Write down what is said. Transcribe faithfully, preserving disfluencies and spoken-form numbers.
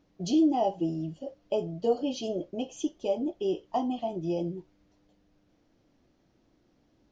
Gina Vive est d'origine mexicaine et amérindienne.